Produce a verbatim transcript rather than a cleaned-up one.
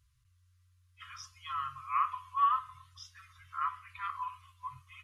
Christian Radovan wuchs in Südafrika auf und